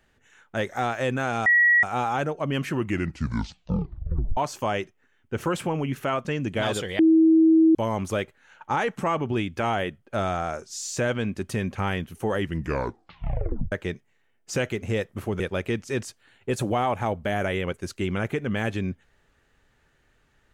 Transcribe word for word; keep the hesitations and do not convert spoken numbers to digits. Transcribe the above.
Like, uh, and uh, I don't. I mean, I'm sure we'll get into this boss fight. The first one where you foul team the guy Mouser, that yeah. bombs. Like, I probably died uh, seven to ten times before I even got second second hit before the hit. Like, it's it's it's wild how bad I am at this game, and I couldn't imagine